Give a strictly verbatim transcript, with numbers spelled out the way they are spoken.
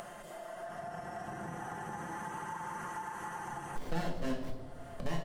That, that